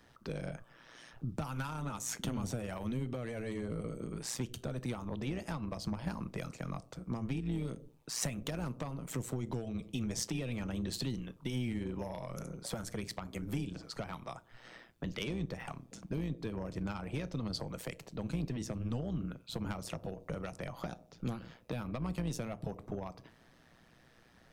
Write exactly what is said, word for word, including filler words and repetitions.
bananas kan man säga, och nu börjar det ju svikta lite grann, och det är det enda som har hänt egentligen, att man vill ju sänka räntan för att få igång investeringarna i industrin. Det är ju vad svenska Riksbanken vill ska hända. Men det har ju inte hänt. Det har ju inte varit i närheten av en sån effekt. De kan inte visa någon som helst rapport över att det har skett. Nej. Det enda man kan visa en rapport på att